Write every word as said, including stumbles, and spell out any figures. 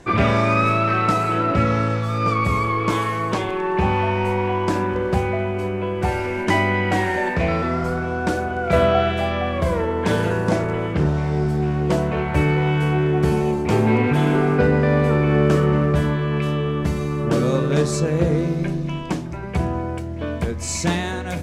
Well, they say that Santa